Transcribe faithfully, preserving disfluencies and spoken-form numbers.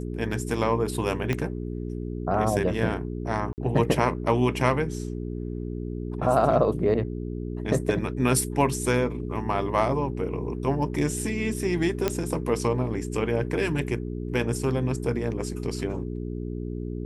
en este lado de Sudamérica, que Ah, ya sé. sería a Hugo Chá- a Hugo Chávez. Ah, Este, ok. este, no, no es por ser malvado, pero como que sí, si evitas a esa persona en la historia, créeme que Venezuela no estaría en la situación